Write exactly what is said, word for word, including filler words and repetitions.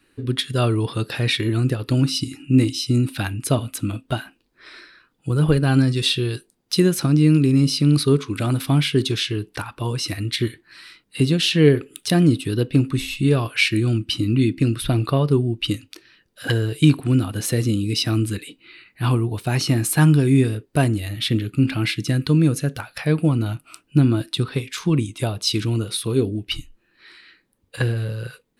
不知道如何开始扔掉东西，内心烦躁怎么办？我的回答呢，就是记得曾经林林星所主张的方式就是打包闲置，也就是将你觉得并不需要、使用频率并不算高的物品呃，一股脑的塞进一个箱子里，然后如果发现三个月、半年甚至更长时间都没有再打开过呢，那么就可以处理掉其中的所有物品。呃，